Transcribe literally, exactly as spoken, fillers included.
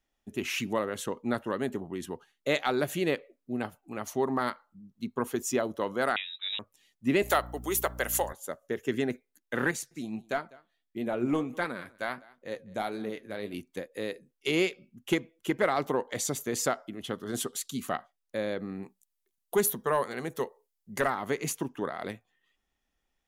scivola verso naturalmente il populismo. È alla fine una, una forma di profezia autoavverata. Diventa populista per forza, perché viene respinta, viene allontanata eh, dalle, dalle elite eh, e che, che peraltro essa stessa in un certo senso schifa. Ehm, questo però è un elemento grave e strutturale.